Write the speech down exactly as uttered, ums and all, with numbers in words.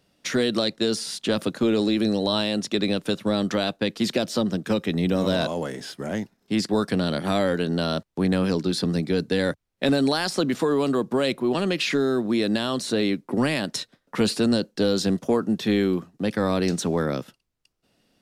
trade like this, Jeff Okudah leaving the Lions, getting a fifth-round draft pick, he's got something cooking, you know oh, that. Always, right? He's working on it hard, and uh, we know he'll do something good there. And then lastly, before we run to a break, we want to make sure we announce a grant, Kristen, that is important to make our audience aware of.